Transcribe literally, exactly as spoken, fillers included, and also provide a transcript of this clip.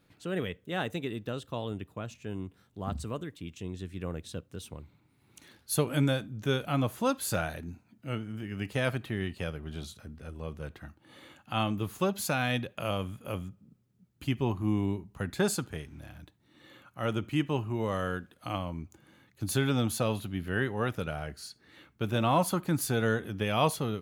So anyway, yeah, I think it, it does call into question lots of other teachings if you don't accept this one. So, and the, the on the flip side, uh, the, the cafeteria Catholic, which is, I, I love that term. Um, the flip side of of people who participate in that are the people who are um, consider themselves to be very orthodox, but then also consider they also